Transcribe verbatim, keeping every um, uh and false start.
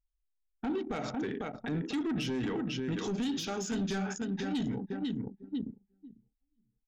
Aliparte en tiu loĝejo mi troviĝas en ĝardeno.